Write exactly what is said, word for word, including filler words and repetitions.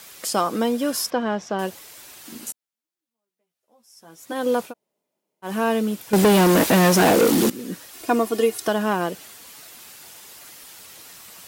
Så, men just det här så här, snälla, här är mitt problem, så här, kan man få dryfta det här?